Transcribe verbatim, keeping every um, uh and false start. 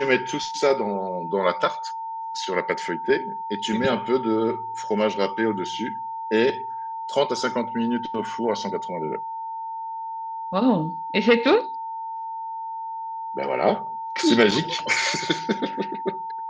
mets tout ça dans, dans la tarte, sur la pâte feuilletée, et tu mets un peu de fromage râpé au-dessus, et trente à cinquante minutes au four à cent quatre-vingts degrés. Oh. Et c'est tout? Ben voilà, c'est magique.